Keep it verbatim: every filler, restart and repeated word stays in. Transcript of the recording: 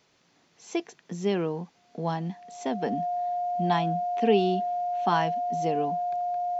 six zero one seven nine three five zero